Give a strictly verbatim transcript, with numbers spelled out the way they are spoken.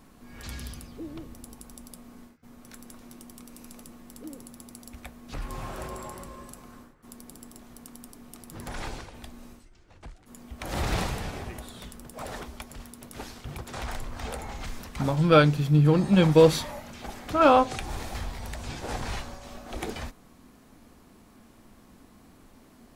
Machen wir eigentlich nicht unten den Boss? Naja.